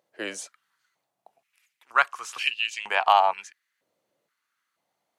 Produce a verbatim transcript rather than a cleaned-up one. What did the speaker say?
who's recklessly using their arms